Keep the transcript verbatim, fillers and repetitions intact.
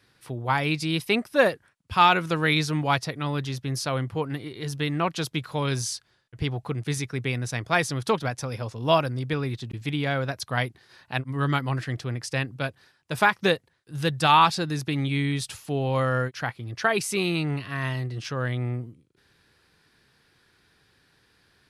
way. Do you think that part of the reason why technology has been so important has been not just because people couldn't physically be in the same place, and we've talked about telehealth a lot and the ability to do video, that's great, and remote monitoring to an extent, but the fact that the data that's been used for tracking and tracing and ensuring